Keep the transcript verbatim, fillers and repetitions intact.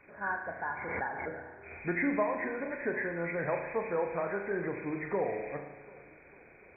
他的把是打的。The two volunteers in the kitchen as they help fulfill Project Angelfood's goal